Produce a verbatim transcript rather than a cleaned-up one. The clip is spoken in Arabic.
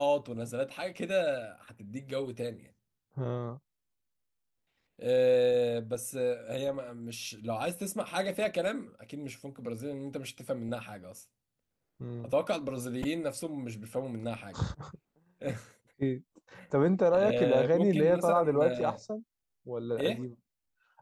ونزلات حاجه كده هتديك جو تاني يعني. اه. آه، بس آه، هي م- مش لو عايز تسمع حاجه فيها كلام اكيد مش فونك برازيلي، ان انت مش هتفهم منها حاجه اصلا. مم. اتوقع البرازيليين نفسهم مش بيفهموا منها حاجه. اكيد. طب انت رأيك آه، الاغاني اللي هي ممكن طالعة مثلا دلوقتي آه، احسن ولا ايه. القديمة؟